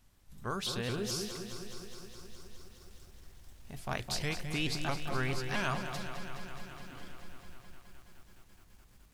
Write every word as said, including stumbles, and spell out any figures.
versus if I take these upgrades out,